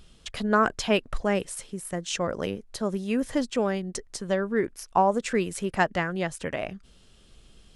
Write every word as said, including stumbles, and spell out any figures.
cannot take place, he said shortly, till the youth has joined to their roots all the trees he cut down yesterday.